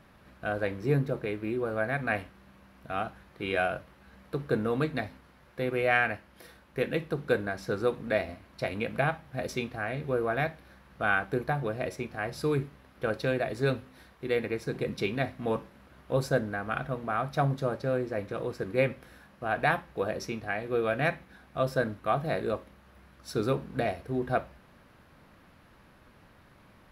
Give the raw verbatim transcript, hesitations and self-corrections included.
à, dành riêng cho cái ví Wirenet này. Đó thì uh, tokenomics này, tê bê a này, tiện ích token là sử dụng để trải nghiệm đáp hệ sinh thái Wirenet và tương tác với hệ sinh thái Sui, trò chơi đại dương. Thì đây là cái sự kiện chính này. Một, Ocean là mã thông báo trong trò chơi dành cho Ocean Game, và đáp của hệ sinh thái Wirenet. Ocean có thể được sử dụng để thu thập